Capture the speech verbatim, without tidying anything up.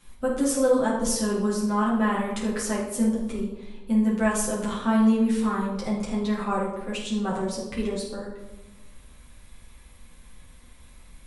But this little episode was not a matter to excite sympathy in the breasts of the highly refined and tender-hearted Christian mothers of Petersburg.